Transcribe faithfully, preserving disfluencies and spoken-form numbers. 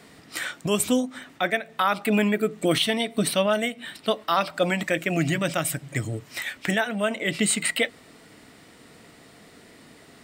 दोस्तों, अगर आपके मन में कोई क्वेश्चन है, कोई सवाल है तो आप कमेंट करके मुझे बता सकते हो। फिलहाल एक सौ छियासी के